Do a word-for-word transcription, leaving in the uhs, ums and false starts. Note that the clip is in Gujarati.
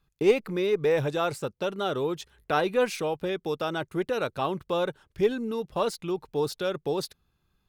એક મે, બે હજાર સત્તરના રોજ ટાઇગર શ્રોફે પોતાના ટ્વિટર એકાઉન્ટ પર ફિલ્મનું ફર્સ્ટ લુક પોસ્ટર પોસ્ટ